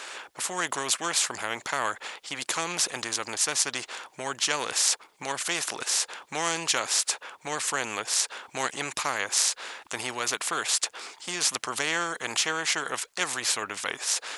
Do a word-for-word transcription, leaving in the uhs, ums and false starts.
Before he grows worse from having power, he becomes, and is of necessity, more jealous, more faithless, more unjust, more friendless, more impious than he was at first. He is the purveyor and cherisher of every sort of vice,